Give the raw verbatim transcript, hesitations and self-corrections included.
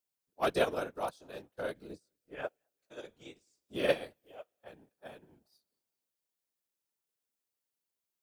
I downloaded Russian and Kyrgyz. Yeah. Kyrgyz. Yeah. Yep. And and